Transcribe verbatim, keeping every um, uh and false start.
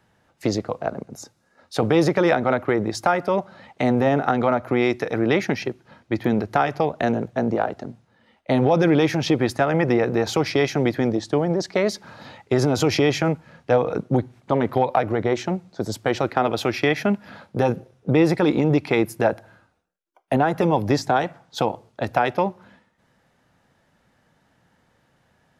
physical elements. So basically, I'm going to create this title, and then I'm going to create a relationship between the title and, and the item. And what the relationship is telling me, the, the association between these two in this case, is an association that we normally call aggregation. So it's a special kind of association that basically indicates that an item of this type, so a title,